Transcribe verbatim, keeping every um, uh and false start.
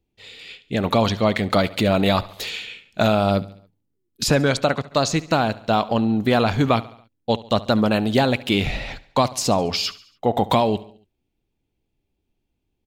Hieno kausi kaiken kaikkiaan, ja ää, se myös tarkoittaa sitä, että on vielä hyvä ottaa tämmöinen jälkikatsaus koko kautta